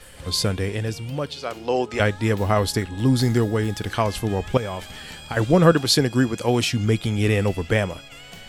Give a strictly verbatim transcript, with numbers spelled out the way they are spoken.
on Sunday. And as much as I loathe the idea of Ohio State losing their way into the college football playoff, I one hundred percent agree with O S U making it in over Bama.